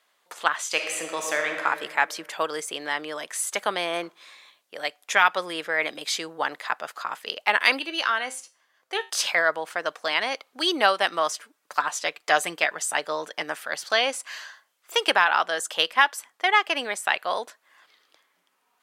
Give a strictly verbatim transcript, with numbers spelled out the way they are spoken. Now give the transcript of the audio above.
plastic single-serving coffee cups. You've totally seen them. You, like, stick them in, you, like, drop a lever, and it makes you one cup of coffee. And I'm going to be honest, they're terrible for the planet. We know that most plastic doesn't get recycled in the first place. Think about all those K-cups. They're not getting recycled.